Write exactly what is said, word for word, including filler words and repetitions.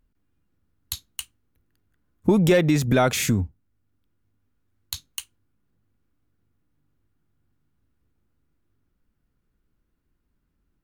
Who get dis black shoe?